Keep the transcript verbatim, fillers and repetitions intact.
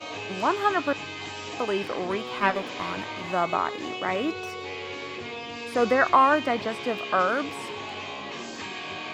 one hundred percent believe wreak havoc on the body, right? So there are digestive herbs